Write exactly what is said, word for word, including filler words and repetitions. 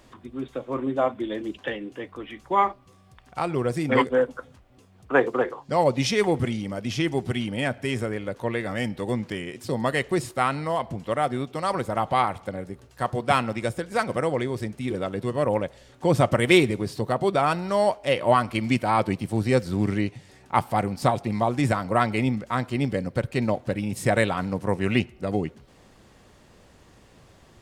di questa formidabile emittente. Eccoci qua. Allora sì, no... prego, prego. No, dicevo prima, dicevo prima, in attesa del collegamento con te, insomma, che quest'anno appunto Radio Tutto Napoli sarà partner del Capodanno di Castel di Sangro, però volevo sentire dalle tue parole cosa prevede questo Capodanno, e ho anche invitato i tifosi azzurri a fare un salto in Val di Sangro anche in, anche in inverno, perché no, per iniziare l'anno proprio lì da voi.